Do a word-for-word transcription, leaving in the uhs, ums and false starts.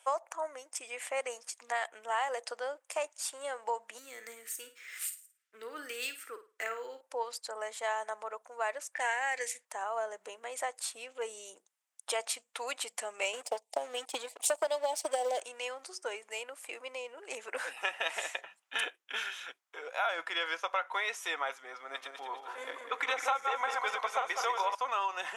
totalmente diferente. Na, lá ela é toda quietinha, bobinha, né, assim. No livro é o oposto, ela já namorou com vários caras e tal, ela é bem mais ativa e de atitude também, totalmente diferente. Só que eu não gosto dela em nenhum dos dois, nem no filme, nem no livro. Ah, eu queria ver só pra conhecer mais mesmo, né? Tipo, uhum. eu queria saber mais coisa pra saber se eu gosto ou não, né?